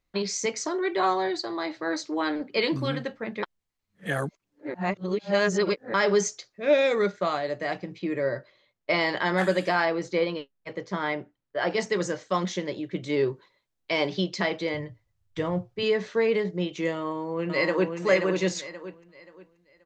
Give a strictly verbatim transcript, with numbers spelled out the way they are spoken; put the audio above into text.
six hundred dollars on my first one. It included mm-hmm. the printer. Yeah. Because it, I was terrified of that computer. And I remember the guy I was dating at the time, I guess there was a function that you could do. And he typed in, "Don't be afraid of me, Joan." Oh, and it would play, and it would just, and it would, and it would,